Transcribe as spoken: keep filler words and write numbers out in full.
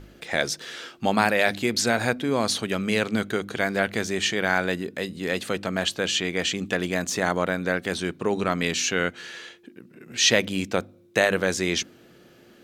Ma már elképzelhető az, hogy a mérnökök rendelkezésére áll egy, egy, egyfajta mesterséges intelligenciával rendelkező program, és segít a tervezés.